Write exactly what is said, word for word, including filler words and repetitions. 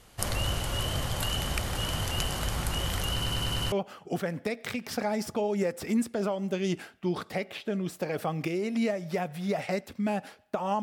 Auf Entdeckungsreise gehen, jetzt insbesondere durch Texte aus den Evangelien. Ja, wie hat man damals